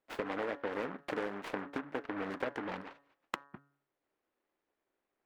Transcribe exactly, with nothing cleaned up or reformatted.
de manera coherent, creen sentit de comunitat humana.